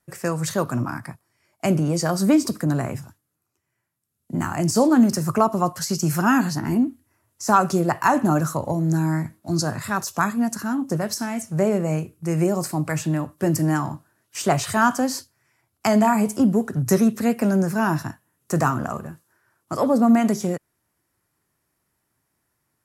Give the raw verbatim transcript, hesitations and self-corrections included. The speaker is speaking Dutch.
veel verschil kunnen maken. En die je zelfs winst op kunnen leveren. Nou, en zonder nu te verklappen wat precies die vragen zijn, zou ik je willen uitnodigen om naar onze gratis pagina te gaan op de website w w w punt dewereldvanpersoneel punt n l slash gratis en daar het e-book Drie prikkelende vragen te downloaden. Want op het moment dat je